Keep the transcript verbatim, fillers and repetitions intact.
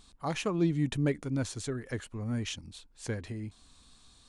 "I shall leave you to make the necessary explanations," said he.